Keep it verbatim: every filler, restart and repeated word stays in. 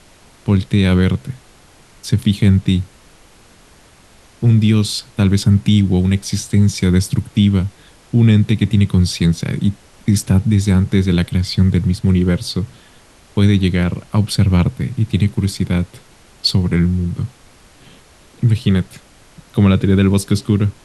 voltea a verte, se fija en ti. Un dios tal vez antiguo, una existencia destructiva, un ente que tiene conciencia y está desde antes de la creación del mismo universo, puede llegar a observarte y tiene curiosidad sobre el mundo. Imagínate, como la teoría del bosque oscuro.